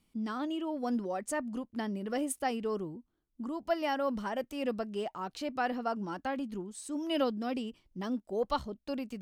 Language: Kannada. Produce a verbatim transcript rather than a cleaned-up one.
ನಾನಿರೋ ಒಂದ್ ವಾಟ್ಸಾಪ್ ಗ್ರೂಪ್‌ನ ನಿರ್ವಹಿಸ್ತಾ ಇರೋರು ಗ್ರೂಪಲ್ಯಾರೋ ಭಾರತೀಯ್ರ ಬಗ್ಗೆ ಆಕ್ಷೇಪಾರ್ಹವಾಗ್ ಮಾತಾಡಿದ್ರು ಸುಮ್ನಿರೋದ್ ನೋಡಿ ನಂಗ್ ಕೋಪ ಹೊತ್ತುರಿತಿದೆ.